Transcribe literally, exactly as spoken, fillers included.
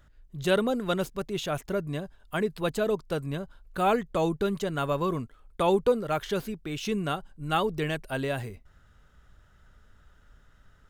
German वनस्पतिशास्त्रज्ञ आणि त्वचारोग तज्ज्ञ कार्ल टॉउटनच्या नावावरून टॉउटन राक्षसी पेशींना नाव देण्यात आले आहे.